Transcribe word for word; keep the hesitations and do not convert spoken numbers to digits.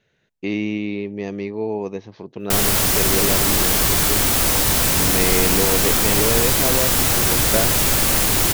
y mi amigo desafortunadamente perdió la vida. Me lo, de- me lo he dejado aquí, aquí está.